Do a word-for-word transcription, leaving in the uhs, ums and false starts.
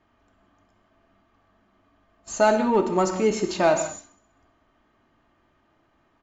салют в москве сейчас